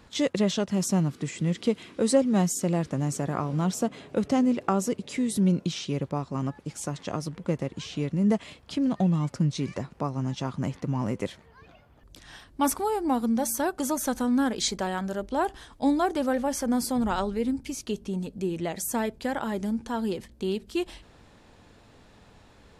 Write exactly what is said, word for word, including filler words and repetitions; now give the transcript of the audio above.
Rəşad Həsənov düşünür ki, özəl müəssisələr də nəzərə alınarsa, ötən il azı iki yüz min iş yeri bağlanıb. İqtisadçı azı bu qədər iş yerinin də iki min on altıncı ildə bağlanacağını ehtimal edir. Moskva yarımağındasa qızıl satanlar işi dayandırıblar. Onlar devalvasiyadan sonra alverin pis getdiyini deyirlər. Sahibkar Aydın Tağıyev deyib ki,